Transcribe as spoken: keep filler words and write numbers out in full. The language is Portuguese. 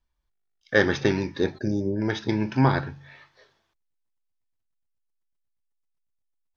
É, mas tem muito, é pequenininho, mas tem muito mar.